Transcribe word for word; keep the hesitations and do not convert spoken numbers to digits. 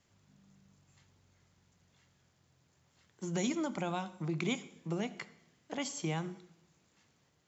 сдаю на права в игре black russian